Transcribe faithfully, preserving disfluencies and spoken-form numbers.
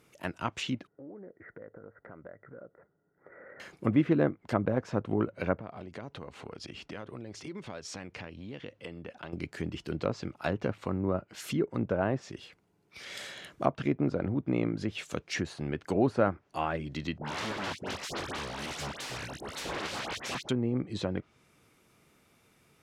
ein Abschied ohne späteres Comeback wird. Und wie viele Comebacks hat wohl Rapper Alligator vor sich? Der hat unlängst ebenfalls sein Karriereende angekündigt und das im Alter von nur vierunddreißig. Abtreten, seinen Hut nehmen, sich vertschüssen mit großer I did it. Zu nehmen ist eine